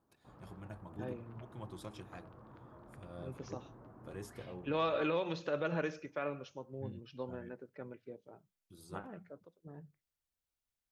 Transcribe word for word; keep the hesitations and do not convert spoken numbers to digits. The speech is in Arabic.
ياخد منك مجهود ايوه وممكن ما توصلش لحاجه. ف... انت ف... صح. فريسك اللي او. هو اللي هو مستقبلها ريسكي فعلا، مش مضمون، مم. مش ضامن انها ايوه تتكمل فيها فعلا. بالظبط. معاك، اتفق معاك.